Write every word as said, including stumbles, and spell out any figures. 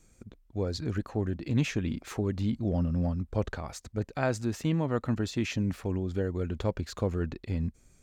was recorded initially for the one-on-one podcast. But as the theme of our conversation follows very well the topics covered in